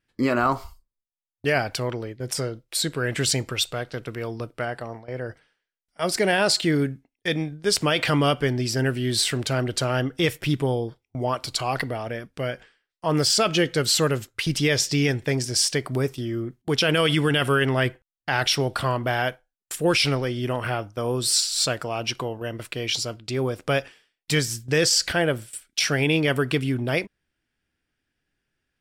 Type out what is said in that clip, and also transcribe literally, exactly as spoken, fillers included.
you know? Yeah, totally. That's a super interesting perspective to be able to look back on later. I was going to ask you, and this might come up in these interviews from time to time if people want to talk about it, but on the subject of sort of P T S D and things to stick with you, which I know you were never in like actual combat. Fortunately, you don't have those psychological ramifications to have to deal with, but does this kind of training ever give you nightmares?